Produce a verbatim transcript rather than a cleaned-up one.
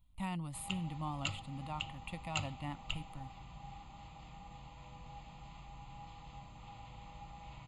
The can was soon demolished, and the doctor took out a damp paper.